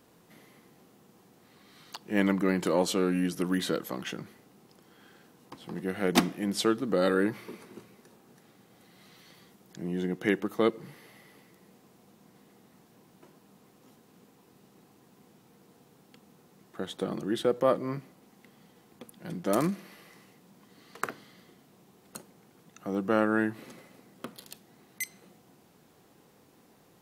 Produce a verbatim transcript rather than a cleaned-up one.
And I'm going to also use the reset function. So I'm going to go ahead and insert the battery. And using a paper clip, press down the reset button, and done. Other battery.